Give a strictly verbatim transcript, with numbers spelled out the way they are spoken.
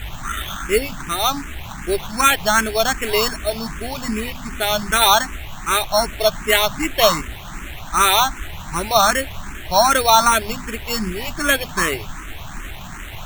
एहिठाम कोकुआ जानवरक लेल अनुकूल नीति शानदार आ अप्रत्याशित अछि आ हमर फर वाला मित्र के नीक लगतै।